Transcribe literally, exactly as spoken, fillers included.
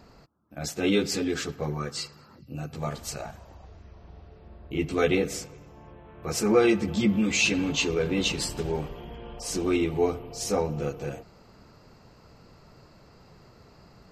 Остается лишь уповать на Творца. И Творец посылает гибнущему человечеству своего солдата.